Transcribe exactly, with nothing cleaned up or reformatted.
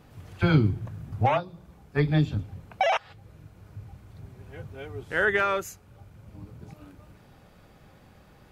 two, one, ignition. There it goes.